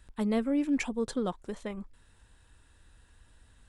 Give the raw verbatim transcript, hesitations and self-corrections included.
I never even troubled to lock the thing.